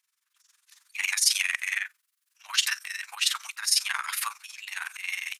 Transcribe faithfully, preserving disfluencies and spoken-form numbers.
E aí, assim, é, mostra, mostra muito, assim, a família é,